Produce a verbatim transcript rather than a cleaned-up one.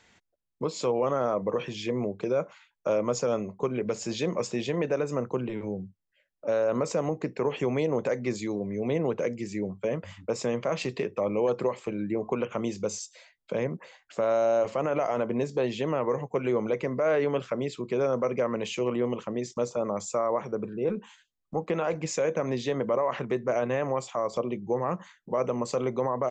بص، هو انا بروح الجيم وكده. آه مثلا كل بس الجيم اصل الجيم ده لازما كل يوم. آه مثلا ممكن تروح يومين وتأجز يوم، يومين وتأجز يوم، فاهم؟ بس ما ينفعش تقطع اللي هو تروح في اليوم كل خميس بس، فاهم؟ ف... فانا لا، انا بالنسبه للجيم انا بروح كل يوم، لكن بقى يوم الخميس وكده انا برجع من الشغل يوم الخميس مثلا على الساعه واحدة بالليل. ممكن أجي ساعتها من الجيم، بروح البيت بقى انام واصحى اصلي الجمعه، وبعد ما اصلي الجمعه بقى